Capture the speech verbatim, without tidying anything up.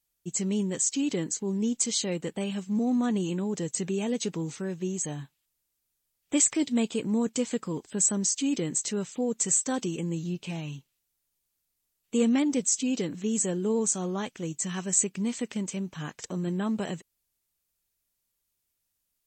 to mean that students will need to show that they have more money in order to be eligible for a visa. This could make it more difficult for some students to afford to study in the U K. The amended student visa laws are likely to have a significant impact on the number of